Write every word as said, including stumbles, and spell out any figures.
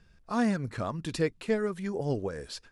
I am come to take care of you always,